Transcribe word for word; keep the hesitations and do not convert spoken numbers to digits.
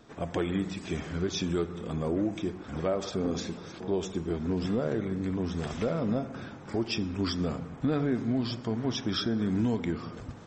о политике, речь идет о науке, нравственности. Вопрос тебе нужна или не нужна? Да, она очень нужна. Она может помочь в решении многих